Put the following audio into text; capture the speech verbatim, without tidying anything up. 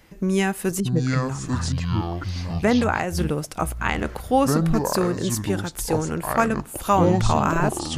mir für sich mitgenommen hat. Wenn du also Lust auf eine große Portion Inspiration und volle Frauenpower hast,